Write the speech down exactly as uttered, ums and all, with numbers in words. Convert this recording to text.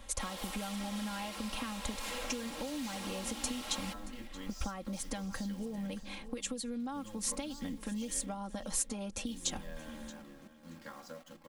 type of young woman I have encountered during all my years of teaching," replied Miss Duncan warmly, which was a remarkable statement from this rather austere teacher.